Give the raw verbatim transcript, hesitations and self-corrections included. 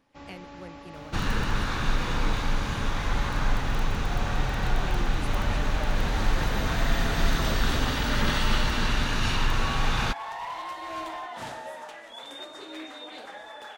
And when, you know, when